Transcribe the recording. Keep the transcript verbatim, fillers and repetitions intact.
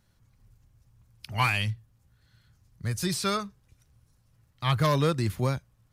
Ouais. Mais tu sais, ça, encore là, des fois,